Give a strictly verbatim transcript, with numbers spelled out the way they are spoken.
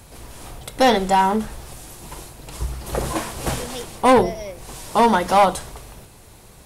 To burn him down. Oh, oh my god.